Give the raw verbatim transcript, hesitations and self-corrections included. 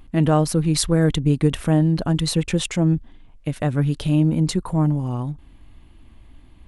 And also he sware to be good friend unto Sir Tristram, if ever he came into Cornwall.